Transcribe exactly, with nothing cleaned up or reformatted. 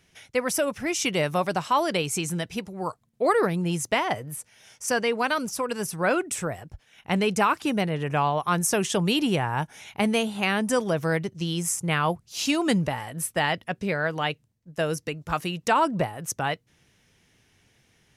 They were so appreciative over the holiday season that people were ordering these beds. So they went on sort of this road trip and they documented it all on social media, and they hand delivered these now human beds that appear like those big puffy dog beds, but